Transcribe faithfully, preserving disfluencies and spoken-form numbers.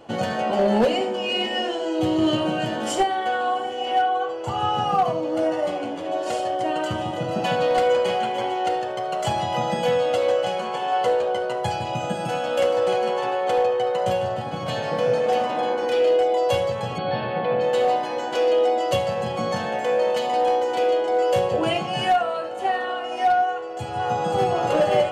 When you tell you're always down, when you're down, you're always